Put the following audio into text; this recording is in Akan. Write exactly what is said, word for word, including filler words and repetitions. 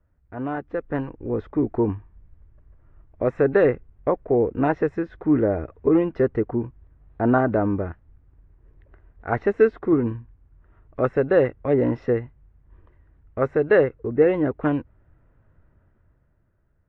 ana chepen wo school kom. Osede oko na ahyese school a orinche teku ana adamba. Ahyese school osede oyenhye. Osede obiara nya kwan